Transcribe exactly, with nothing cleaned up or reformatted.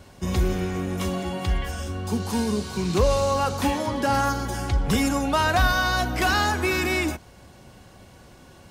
kuko urukundo bakunda ntirumara kabiri.